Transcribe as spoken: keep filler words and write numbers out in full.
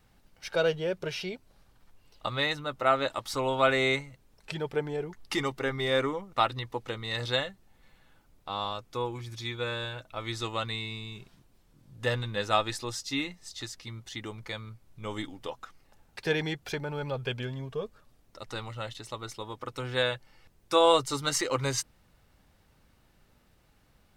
škaredě, prší. A my jsme právě absolvovali kinopremiéru. Kinopremiéru, pár dní po premiéře. A to už dříve avizovaný Den nezávislosti s českým přídomkem Nový útok. Který my přejmenujeme na debilní útok. A to je možná ještě slabé slovo, protože to, co jsme si odnesli